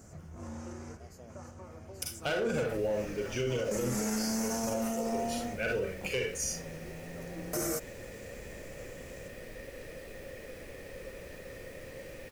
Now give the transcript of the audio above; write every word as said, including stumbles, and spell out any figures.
Ireland have won the Junior Olympics for medaling kids.